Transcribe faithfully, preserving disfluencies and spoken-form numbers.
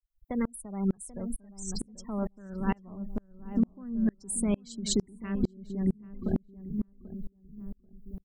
The night that I must go first to tell of her arrival, imploring her to say she should be happy with young Heathcliff.